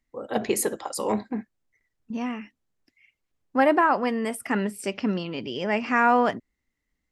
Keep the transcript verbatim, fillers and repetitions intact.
a piece of the puzzle. Yeah. What about when this comes to community? Like, how